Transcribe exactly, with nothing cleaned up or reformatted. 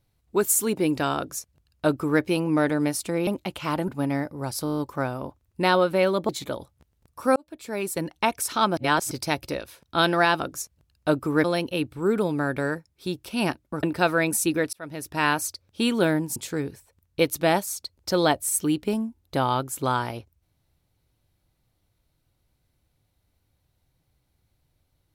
With Sleeping Dogs, a gripping murder mystery, Academy winner Russell Crowe. Now available digital. Crowe portrays an ex-homicide detective, unravels, a gripping a brutal murder he can't, uncovering secrets from his past. He learns the truth. It's best to let sleeping dogs lie.